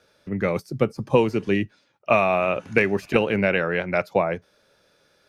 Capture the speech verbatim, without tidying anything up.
ghosts, but supposedly uh, they were still in that area, and that's why